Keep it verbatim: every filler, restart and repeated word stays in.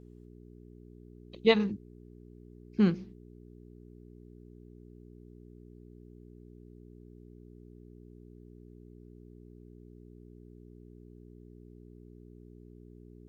Ya, hı.